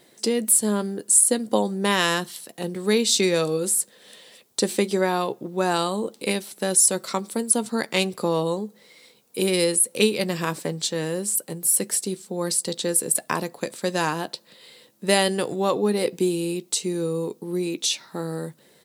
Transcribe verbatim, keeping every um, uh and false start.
did some simple math and ratios to figure out, well, if the circumference of her ankle is eight and a half inches and sixty-four stitches is adequate for that, then what would it be to reach her